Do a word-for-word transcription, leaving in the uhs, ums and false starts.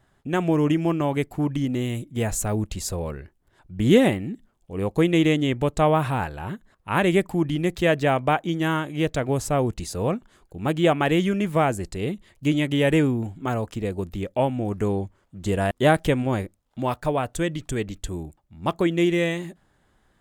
na mũrũri mũno gĩkundi-inĩ gĩa Sauti Sol. Bien, ũrĩa ũkoinĩire nyĩmbo ta Wahala, arĩ gĩkundi-inĩ kĩa njamba inya gĩetagwo Sauti Sol, kumagia marĩ university nginyagia rĩu marokire gũthiĩ o mũndũ njĩra yake mwe mwaka wa twenty twenty-two. Makoinĩire